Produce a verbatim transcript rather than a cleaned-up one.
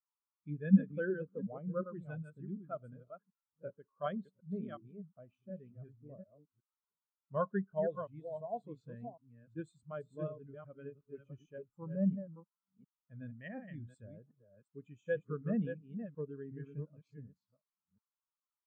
He then declares the wine represents the new covenant that the Christ made by shedding his blood. Mark recalls Jesus also saying, "This is my blood of the new covenant, which is shed for many." And then Matthew said, "Which is shed for many for the remission of sins."